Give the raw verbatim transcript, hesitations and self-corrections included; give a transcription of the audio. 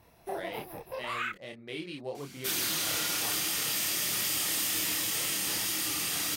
right? And and maybe what would be a